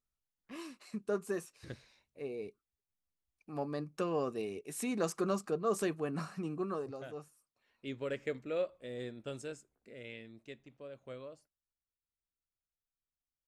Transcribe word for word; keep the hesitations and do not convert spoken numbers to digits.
Entonces, eh, momento de... Sí, los conozco, no soy bueno, ninguno de los dos. Y por ejemplo, eh, entonces, ¿en qué tipo de juegos